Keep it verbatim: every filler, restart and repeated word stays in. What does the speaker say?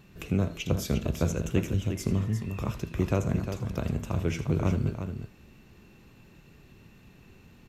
Kinderstation etwas erträglicher zu machen, brachte Peter seiner Tochter eine Tafel Schokolade mit.